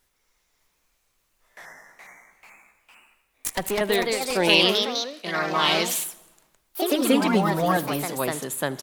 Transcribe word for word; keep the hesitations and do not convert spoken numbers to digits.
At the other extreme in our lives, seem to be more of these voices sometimes.